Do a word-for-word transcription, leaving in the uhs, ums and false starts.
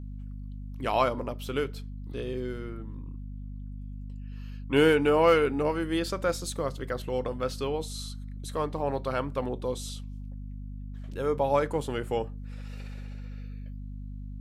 Ja, ja men absolut. Det är ju... Nu, nu, har, nu har vi visat S S K att vi kan slå dem. Västerås ska inte ha något att hämta mot oss. Det är väl bara A I K som vi får.